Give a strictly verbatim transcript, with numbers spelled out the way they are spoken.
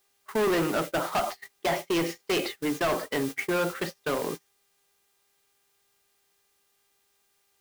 Cooling of the hot, gaseous state result in pure crystals.